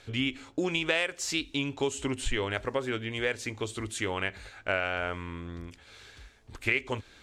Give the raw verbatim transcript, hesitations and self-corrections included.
di universi in costruzione. A proposito di universi in costruzione, ehm, che con